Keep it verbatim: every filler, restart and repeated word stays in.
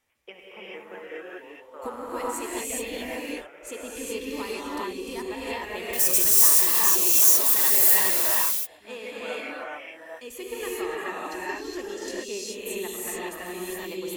Comunque siete, siete, siete più virtuali di tutti, a parte a prendere questo messaggio, veramente. E, e senti una cosa, a un certo punto dici che inizi la protagonista femminile